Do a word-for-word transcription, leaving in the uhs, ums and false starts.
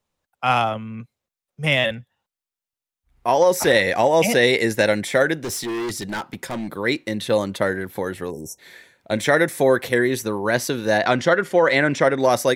Um, man. All I'll say, all I'll say is that Uncharted, the series, did not become great until Uncharted four's release. Uncharted four carries the rest of that. Uncharted four and Uncharted Lost